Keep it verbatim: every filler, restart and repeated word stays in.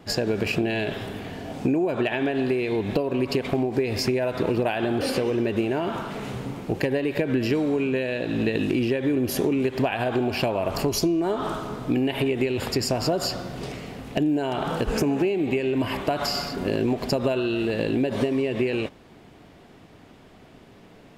باش نوه بالعمل اللي والدور اللي تيقوموا به سيارة الأجرة على مستوى المدينة، وكذلك بالجو الإيجابي والمسؤول اللي طبع هذه المشاورات. فوصلنا من الناحية ديال الاختصاصات أن التنظيم ديال المحطات مقتضى المادة مئة ديال